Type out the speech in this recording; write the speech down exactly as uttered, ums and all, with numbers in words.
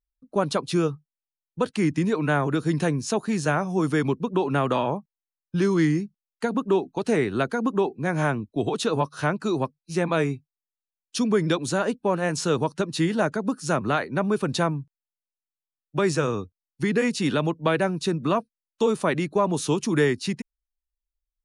Quan trọng chưa? Bất kỳ tín hiệu nào được hình thành sau khi giá hồi về một mức độ nào đó. Lưu ý, các mức độ có thể là các mức độ ngang hàng của hỗ trợ hoặc kháng cự hoặc E M A. Trung bình động giá exponential hoặc thậm chí là các mức giảm lại năm mươi phần trăm. Bây giờ, vì đây chỉ là một bài đăng trên blog, tôi phải đi qua một số chủ đề chi tiết.